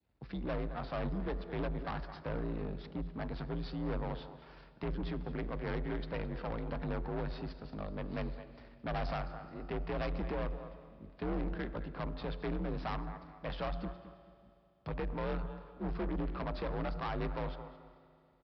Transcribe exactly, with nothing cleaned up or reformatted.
filer ind, og så alligevel spiller vi faktisk stadig øh, skidt. Man kan selvfølgelig sige, at vores defensive problemer bliver ikke løst af, at vi får en, der kan lave gode assist og sådan noget. Men, men, men altså, det, det er rigtigt, det var fede indkøb, og de kommer til at spille med det samme. Men jeg synes også, de på den måde ufrivilligt kommer til at understrege lidt vores